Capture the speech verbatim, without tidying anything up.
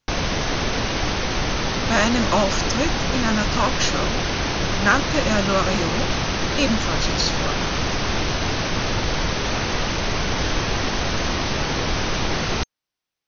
Bei einem Auftritt in einer Talkshow nannte er Loriot ebenfalls als Vorbild.